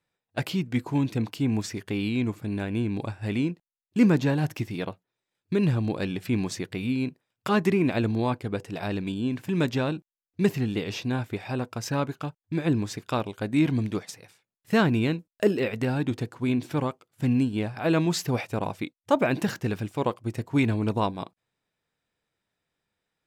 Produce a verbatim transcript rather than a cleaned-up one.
أكيد بيكون تمكين موسيقيين وفنانين مؤهلين لمجالات كثيرة، منها مؤلفين موسيقيين قادرين على مواكبة العالميين في المجال، مثل اللي عشناه في حلقة سابقة مع الموسيقار القدير ممدوح سيف. ثانياً، الإعداد وتكوين فرق فنية على مستوى احترافي. طبعاً تختلف الفرق بتكوينها ونظامها،